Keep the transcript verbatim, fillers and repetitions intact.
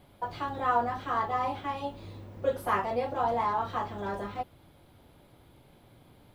ทางเรานะคะได้ให้ปรึกษากันเรียบร้อยแล้วค่ะทางเราจะให้